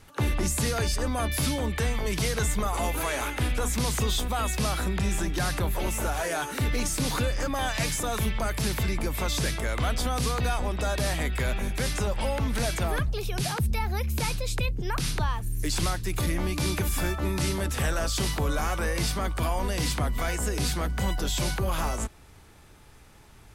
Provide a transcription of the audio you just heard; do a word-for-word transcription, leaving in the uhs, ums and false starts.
Ich seh euch immer zu und denk mir jedes Mal auf, Eier. Das muss so Spaß machen, diese Jagd auf Ostereier. Ich suche immer extra super knifflige Verstecke, manchmal sogar unter der Hecke. Bitte umblättern. Wirklich, und auf der Rückseite steht noch was. Ich mag die cremigen Gefüllten, die mit heller Schokolade. Ich mag braune, ich mag weiße, ich mag bunte Schokohasen.